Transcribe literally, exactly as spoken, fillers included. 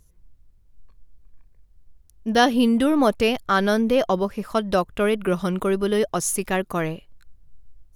The হিন্দুৰ মতে, আনন্দে অৱশেষত ডক্টৰেট গ্ৰহণ কৰিবলৈ অস্বীকাৰ কৰে।